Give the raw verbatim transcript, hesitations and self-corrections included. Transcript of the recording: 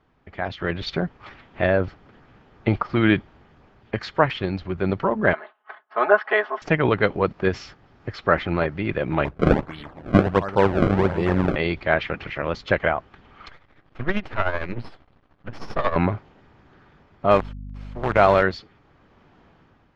the cash register have included expressions within the programming. So in this case, let's take a look at what this expression might be that might be part of a program within a cash register. Let's check it out. Three times the sum of four dollars